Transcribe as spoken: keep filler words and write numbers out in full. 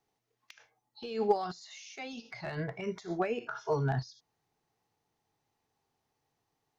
He was shaken into wakefulness.